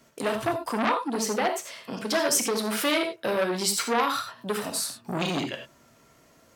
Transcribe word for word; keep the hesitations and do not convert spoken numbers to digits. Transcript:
Et leur point commun de ces dates, on peut dire, c'est qu'elles ont fait euh, l'histoire de France. Oui.